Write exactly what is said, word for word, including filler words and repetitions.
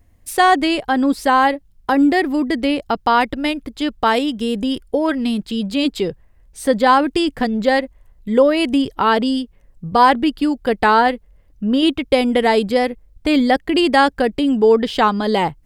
सा दे अनुसार अंडरवुड दे अपार्टमेंट च पाई गेदी होरनें चीजें च सजावटी खंजर, लोहे दी आरी, बारबेक्यू कटार, मीट टेंडराइजर ते लकड़ी दा कटिंग बोर्ड शामल ऐ।